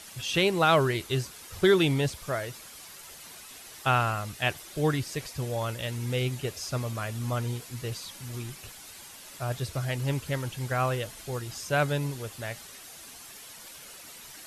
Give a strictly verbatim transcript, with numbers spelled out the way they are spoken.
Shane Lowry is clearly mispriced um, at forty-six to one and may get some of my money this week. Uh, just behind him, Cameron Tringale at forty-seven with Max